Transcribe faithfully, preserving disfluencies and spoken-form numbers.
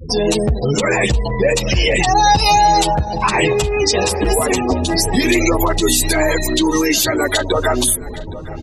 Iri ngoma tushita F two ishala katoka